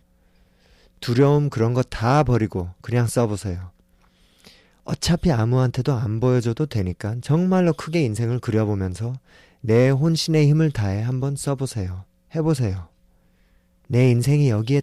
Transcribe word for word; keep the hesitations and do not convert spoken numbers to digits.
두려움 그런 거 다 버리고 그냥 써보세요. 어차피 아무한테도 안 보여줘도 되니까 정말로 크게 인생을 그려보면서 내 혼신의 힘을 다해 한번 써보세요. 해보세요. 내 인생이 여기에